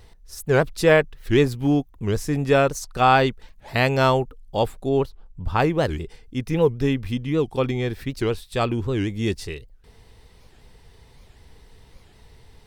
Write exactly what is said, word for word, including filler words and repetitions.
Snapchat, Facebook Messenger, Skype, hangout, of course ভাইবারে ইতিমধ্যেই video কলিংয়ের features চালু হয়ে গিয়েছে